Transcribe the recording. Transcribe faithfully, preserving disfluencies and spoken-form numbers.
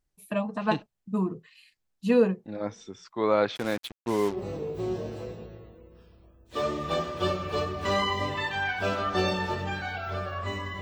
O frango tava duro. Juro. Nossa, esculacho, né? Tipo...